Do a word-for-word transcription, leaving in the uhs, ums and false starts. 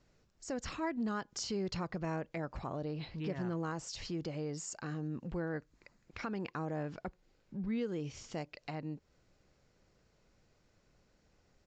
So it's hard not to talk about air quality, yeah. given the last few days. Um, we're coming out of a really thick and